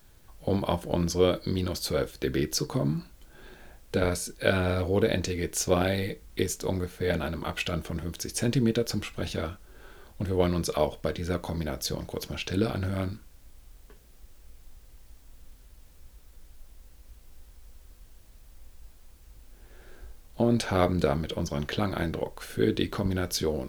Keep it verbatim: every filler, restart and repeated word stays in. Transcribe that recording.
um auf unsere minus zwölf dB zu kommen. Das äh, Rode N T G zwei ist ungefähr in einem Abstand von fünfzig Zentimeter zum Sprecher und wir wollen uns auch bei dieser Kombination kurz mal Stille anhören. Und haben damit unseren Klangeindruck für die Kombination